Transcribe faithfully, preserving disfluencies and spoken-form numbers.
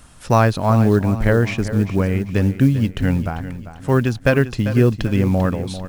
flies onward and perishes midway, then do ye turn back, for it is better to yield to the immortals,